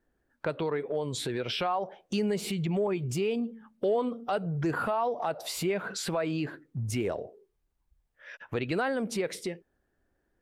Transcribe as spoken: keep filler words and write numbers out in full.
который он совершал, и на седьмой день он отдыхал от всех своих дел». В оригинальном тексте